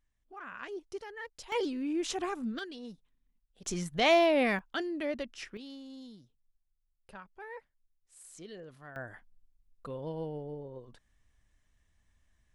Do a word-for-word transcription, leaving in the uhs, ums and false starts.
Why, did I not tell you you should have money? It is there, under the tree. Copper, silver, gold.